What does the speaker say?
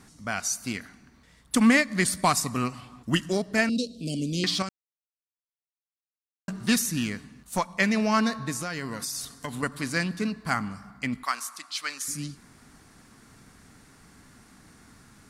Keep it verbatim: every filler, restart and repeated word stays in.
Bastille. To make this possible, we opened nominations this year for anyone desirous of representing P A M in constituency